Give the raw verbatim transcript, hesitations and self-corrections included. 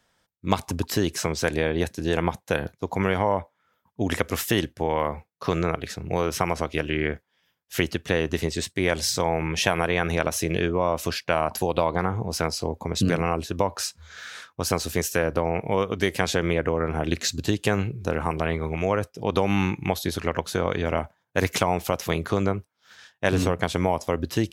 mattebutik som säljer jättedyra mattor, då kommer du ha olika profil på kunderna liksom. Och samma sak gäller ju free to play. Det finns ju spel som tjänar igen hela sin U A första två dagarna och sen så kommer spelarna mm. aldrig tillbaks. Och sen så finns det de, och det kanske är mer då den här lyxbutiken där det handlar en gång om året, och de måste ju såklart också göra reklam för att få in kunden. Eller så har mm. kanske matvarubutik